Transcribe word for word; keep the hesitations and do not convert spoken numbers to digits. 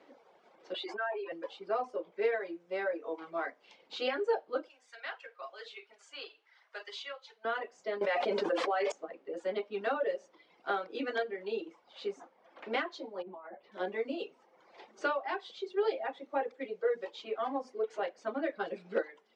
So she's not even, but she's also very, very overmarked. She ends up looking symmetrical, as you can see, but the shield should not extend back into the flights like this. And if you notice, um, even underneath, she's matchingly marked underneath. So actually, she's really actually quite a pretty bird, but she almost looks like some other kind of bird.